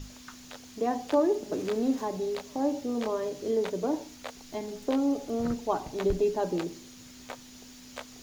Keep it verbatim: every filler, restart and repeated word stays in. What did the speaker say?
There are stories about Yuni Hadi, Choy Su Moi Elizabeth, and Png Eng Huat in the database.